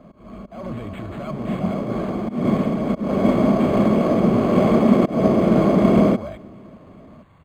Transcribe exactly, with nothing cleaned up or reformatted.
Elevate your travel style.